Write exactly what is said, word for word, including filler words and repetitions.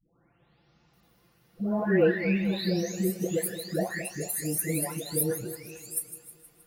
Collaboration has been a key to the success of systems in life.